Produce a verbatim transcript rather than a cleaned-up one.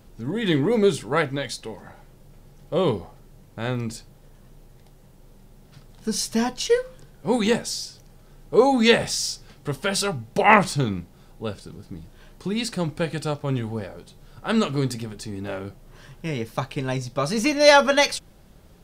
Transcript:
The reading room is right next door. Oh, and... the statue? Oh, yes. Oh, yes. Professor Barton left it with me. Please come pick it up on your way out. I'm not going to give it to you now. Yeah, you fucking lazy buzz. It's in the other next...